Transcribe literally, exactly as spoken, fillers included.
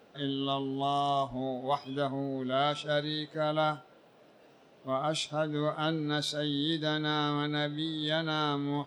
إلا الله وحده لا شريك له، وأشهد أن سيدنا ونبينا